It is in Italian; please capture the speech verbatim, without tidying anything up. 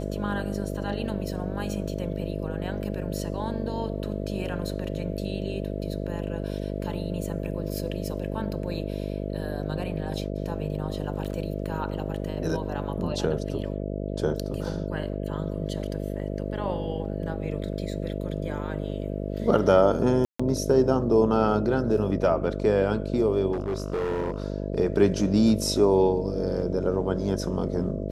settimana che sono stata lì non mi sono mai sentita in pericolo, neanche per un secondo. Tutti erano super gentili, tutti super carini, sempre col sorriso, per quanto poi eh, magari nella città vedi, no, c'è la parte ricca e la parte povera, ma povera certo, davvero, certo. che comunque fa anche un certo effetto, però davvero tutti super cordiali. Guarda, eh, mi stai dando una grande novità, perché anch'io avevo questo eh, pregiudizio eh, della Romania, insomma, che